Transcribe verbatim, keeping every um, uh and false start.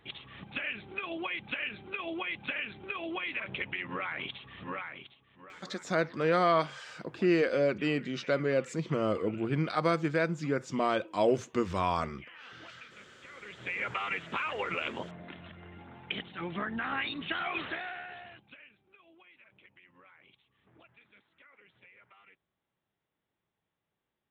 There's no way, there's no way, there's no way that can be right, right. Sagt jetzt halt, naja, okay, äh, nee, die stellen wir jetzt nicht mehr irgendwo hin, aber wir werden sie jetzt mal aufbewahren.